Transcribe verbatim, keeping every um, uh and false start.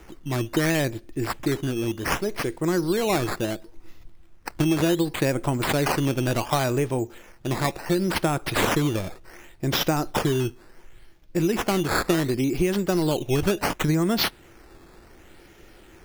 my dad is definitely dyslexic. When I realised that and was able to have a conversation with him at a higher level and help him start to see that and start to at least understand it. He, he hasn't done a lot with it, to be honest.